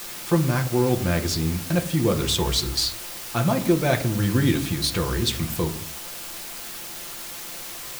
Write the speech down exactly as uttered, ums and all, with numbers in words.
from Macworld magazine and a few other sources. I might go back and reread a few stories from folk